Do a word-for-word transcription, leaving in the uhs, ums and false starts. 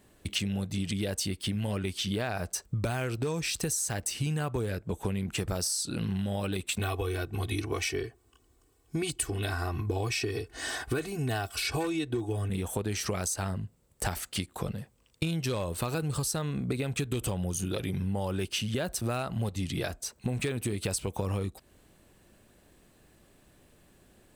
یکی مدیریت، یکی مالکیت، برداشت سطحی نباید بکنیم که پس مالک نباید مدیر باشه. میتونه هم باشه، ولی نقش‌های دوگانه خودش رو از هم تفکیک کنه. اینجا فقط میخواستم بگم که دوتا موضوع داریم، مالکیت و مدیریت. ممکنه توی کسب و کارهای